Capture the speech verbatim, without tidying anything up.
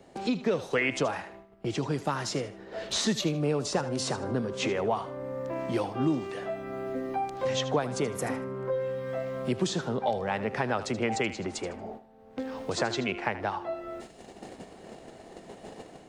一个回转，你就会发现事情没有像你想的那么绝望，有路的。但是关键在，你不是很偶然的看到今天这一集的节目，我相信你看到